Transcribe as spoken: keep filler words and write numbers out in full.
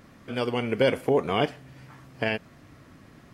Another one in about a fortnight. And